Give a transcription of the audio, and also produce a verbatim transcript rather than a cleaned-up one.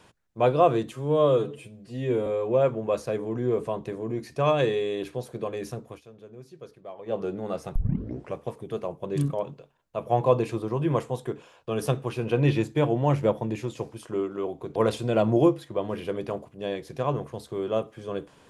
Bah grave, et tu vois, tu te dis, euh, ouais, bon, bah ça évolue, enfin, t'évolues, et cetera. Et je pense que dans les cinq prochaines années aussi, parce que, bah regarde, nous, on a cinq donc la preuve que toi, t'apprends des, Mm. t'apprends encore des choses aujourd'hui. Moi, je pense que dans les cinq prochaines années, j'espère au moins, je vais apprendre des choses sur plus le, le côté relationnel amoureux, parce que, bah moi, j'ai jamais été en couple, ni rien, et cetera. Donc, je pense que là, plus dans les